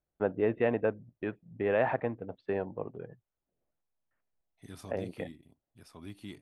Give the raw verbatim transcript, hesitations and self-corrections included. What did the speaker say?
ماديات يعني، ده بي- بيريحك انت نفسيا برضو يعني. يا ايا كان. صديقي يا صديقي